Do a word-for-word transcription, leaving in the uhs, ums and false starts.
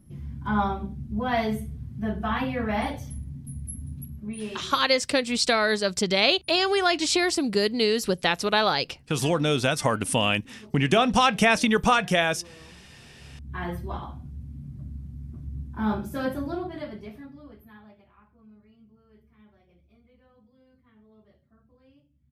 um, was the Biuret reagent. Hottest country stars of today. And we like to share some good news with That's What I Like. Because Lord knows that's hard to find. When you're done podcasting your podcast. As well. Um, so it's a little bit of a different blue. It's not like an aquamarine blue. It's kind of like an indigo blue, kind of a little bit purpley.